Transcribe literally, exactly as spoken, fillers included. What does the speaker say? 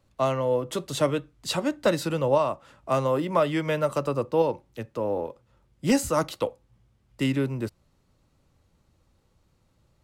あのちょっとしゃべ喋ったりするのはあの今有名な方だとえっとイエス・アキトっているんです。